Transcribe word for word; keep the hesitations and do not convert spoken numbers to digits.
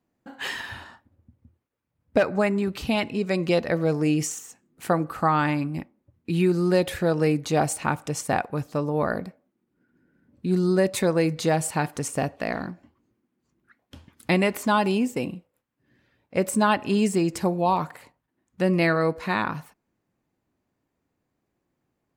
But when you can't even get a release from crying, you literally just have to sit with the Lord. You literally just have to sit there. And it's not easy. It's not easy to walk the narrow path.